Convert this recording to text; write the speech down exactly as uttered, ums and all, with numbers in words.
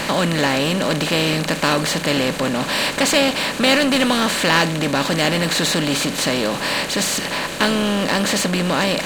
online o di kayo yung tatawag sa telepono. Kasi meron din ng mga flag, di ba? Kunyari nagsusolicit sa'yo. So, ang, ang sasabihin mo ay,